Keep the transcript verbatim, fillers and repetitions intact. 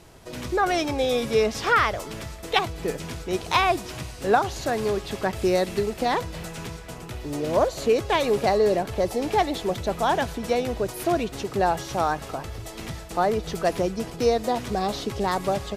Na még négy és három, kettő, még egy. Lassan nyújtsuk a térdünket. Jó, sétáljunk előre a kezünkkel, és most csak arra figyeljünk, hogy szorítsuk le a sarkat. Hajlítsuk az egyik térdet, másik lábbal csak